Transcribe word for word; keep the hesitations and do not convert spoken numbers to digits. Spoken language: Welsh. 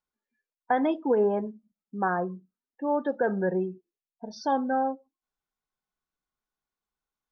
Yn ei gwên, mae "Dod o Gymru" personol.